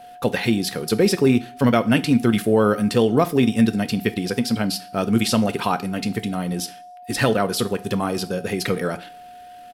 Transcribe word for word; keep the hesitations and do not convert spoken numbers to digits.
called the Hays Code. So basically, from about nineteen thirty-four until roughly the end of the nineteen fifties, I think sometimes uh, the movie Some Like It Hot in nineteen fifty-nine is is held out as sort of like the demise of the, the Hays Code era.